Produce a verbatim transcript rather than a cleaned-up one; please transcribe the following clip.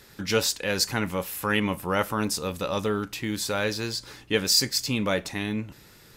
Just as kind of a frame of reference of the other two sizes, you have a sixteen by ten